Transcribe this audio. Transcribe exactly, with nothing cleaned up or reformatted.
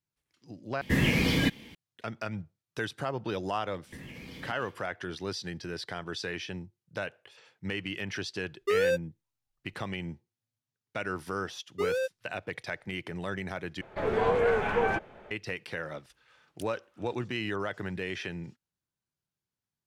let, I'm, I'm, there's probably a lot of chiropractors listening to this conversation that may be interested in becoming better versed with the Epic technique and learning how to do they take care of. What what would be your recommendation